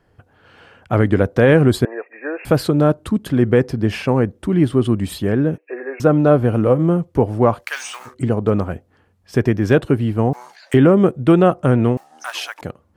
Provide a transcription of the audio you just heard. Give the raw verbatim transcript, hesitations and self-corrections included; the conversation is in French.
Avec de la terre, le Seigneur Dieu façonna toutes les bêtes des champs et tous les oiseaux du ciel, et les amena vers l'homme pour voir quel nom il leur donnerait. C'étaient des êtres vivants, et l'homme donna un nom à chacun.